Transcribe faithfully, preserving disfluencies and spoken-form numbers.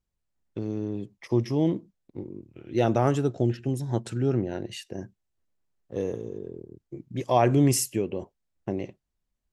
Ee, çocuğun yani daha önce de konuştuğumuzu hatırlıyorum yani işte. Ee, bir albüm istiyordu. Hani